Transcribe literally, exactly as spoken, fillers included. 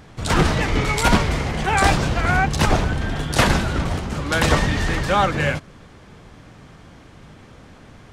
How many of these things are there?